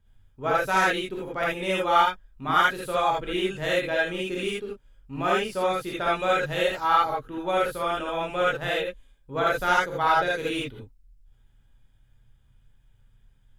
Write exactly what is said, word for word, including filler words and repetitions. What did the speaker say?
वर्षा ऋतुक पहिने वा मार्च सँ अप्रिल धरि गर्मीक ऋतु, मई सँ सितम्बर धरि आ अक्टूबर सँ नवम्बर धरि वर्षाक बादक ऋतु।